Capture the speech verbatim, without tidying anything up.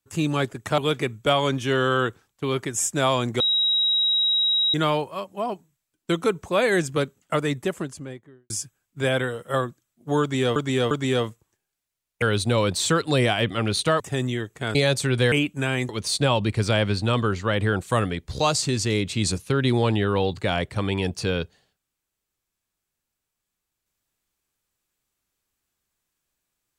team like the Cubs look at Bellinger, to look at Snell and go, you know, uh, well, they're good players, but are they difference makers that are, are worthy of worthy of worthy of? There is no, and certainly I, I'm going to start ten year contract. The answer there eight nine with Snell because I have his numbers right here in front of me. Plus his age, he's a thirty-one year old guy coming into.